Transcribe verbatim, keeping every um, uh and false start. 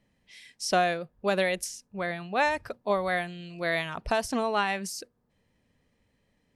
So whether it's we're in work or we're in, we're in our personal lives,